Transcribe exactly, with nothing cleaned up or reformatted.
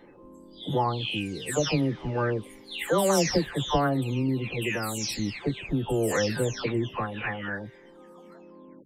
wonky. It definitely needs some work. It only only takes the spines, and you need to take it down to six people or just the respawn timer.